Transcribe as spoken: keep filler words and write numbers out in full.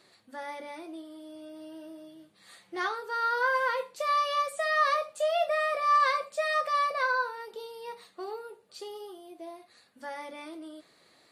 वरने नवाच्चय साचिदराचगनागिय उच्चेद वरने